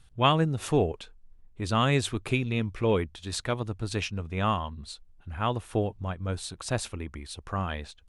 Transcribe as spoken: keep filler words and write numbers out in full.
While in the fort, his eyes were keenly employed to discover the position of the arms and how the fort might most successfully be surprised.